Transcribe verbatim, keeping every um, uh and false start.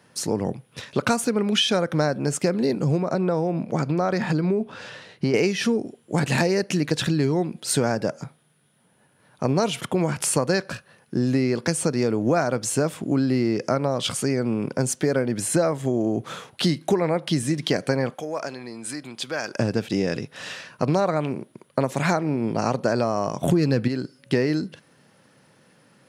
وصلوا لهم. القاسم المشترك مع هاد الناس كاملين هما انهم واحد النهار يحلموا يعيشوا واحد الحياه اللي كتخليهم سعداء. النهار جبت لكم واحد الصديق اللي القصه ديالو واعره بزاف واللي انا شخصيا انسبيراني بزاف وكي كل نهار كيزيد كيعطيني القوه انني نزيد نتبع الاهداف ديالي. هاد النهار انا فرحان نعرض على خويا نبيل قايل